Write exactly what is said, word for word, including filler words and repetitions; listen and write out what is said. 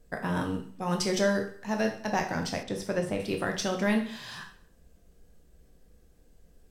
um, volunteers are have a, a background check just for the safety of our children.